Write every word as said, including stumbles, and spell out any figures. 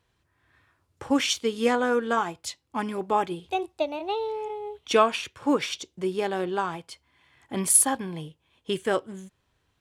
Push the yellow light on your body. Dun, dun, dun, dun. Josh pushed the yellow light, and suddenly he felt